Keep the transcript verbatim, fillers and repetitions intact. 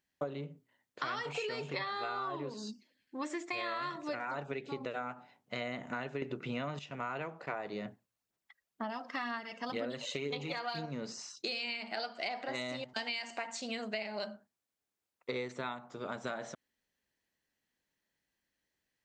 ali, cai Ai, no que chão, tem legal! vários. Vocês têm a É, árvore. a árvore que dá. É, a árvore do pinhão se chama araucária. Araucária, aquela E ela é cheia de ela... espinhos. É, ela é pra é. cima, né? As patinhas dela. Exato, as asas